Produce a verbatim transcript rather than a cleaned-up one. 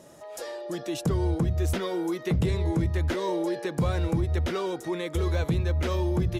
Uite ștou, uite snow, uite gang, uite grow, uite bani, uite plouă, pune gluga, vinde blow, uite